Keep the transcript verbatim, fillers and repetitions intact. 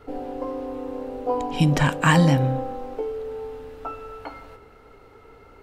Hinter allem